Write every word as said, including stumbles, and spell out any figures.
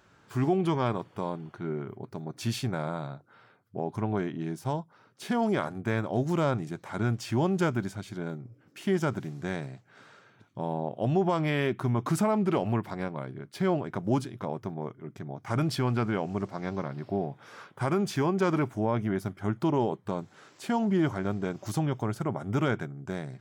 불공정한 어떤 그 어떤 뭐 지시나 뭐 그런 거에 의해서 채용이 안 된 억울한 이제 다른 지원자들이 사실은 피해자들인데 어, 업무 방해, 그러면 그 사람들의 업무를 방해한 건 아니에요. 채용, 그러니까 뭐지, 그러니까 어떤 뭐, 이렇게 뭐, 다른 지원자들의 업무를 방해한 건 아니고, 다른 지원자들을 보호하기 위해서는 별도로 어떤 채용 비에 관련된 구성 요건을 새로 만들어야 되는데,